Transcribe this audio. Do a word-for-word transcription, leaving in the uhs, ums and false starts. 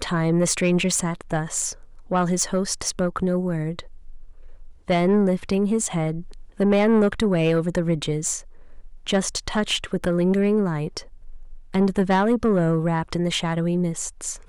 time the stranger sat thus, while his host spoke no word. Then, lifting his head, the man looked away over the ridges, just touched with the lingering light, and the valley below wrapped in the shadowy mists.